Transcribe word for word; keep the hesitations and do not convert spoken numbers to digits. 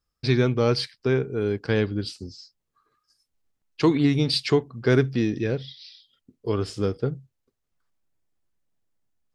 şeyden dağa çıkıp da e, kayabilirsiniz. Çok ilginç, çok garip bir yer orası zaten.